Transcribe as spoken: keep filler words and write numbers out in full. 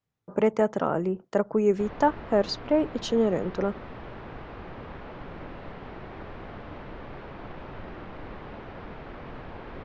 Opere teatrali, tra cui Evita, Hairspray e Cenerentola.